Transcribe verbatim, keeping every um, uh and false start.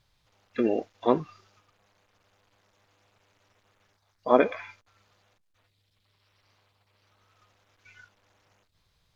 でも、あん、あれ